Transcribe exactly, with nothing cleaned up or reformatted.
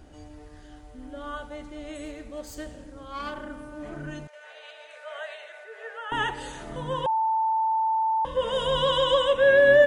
La vedevo serrar furtiva il piede, oh,